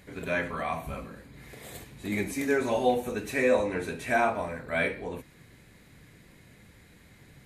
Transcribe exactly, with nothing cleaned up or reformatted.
the diaper off of her. So you can see there's a hole for the tail and there's a tab on it, right? Well, the